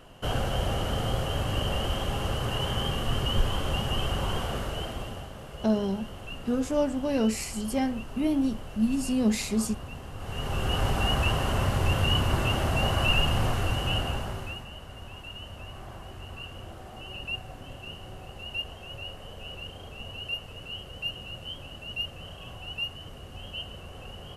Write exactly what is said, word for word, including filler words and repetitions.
呃，比如说，如果有时间，因为你你已经有实习，